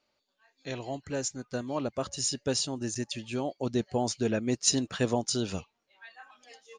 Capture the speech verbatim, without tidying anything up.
Elle remplace notamment la participation des étudiants aux dépenses de la médecine préventive.